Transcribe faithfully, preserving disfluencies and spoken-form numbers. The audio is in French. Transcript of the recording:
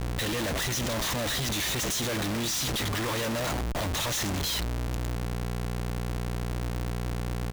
Elle est la présidente fondatrice du festival de musique Gloriana en Brassénie.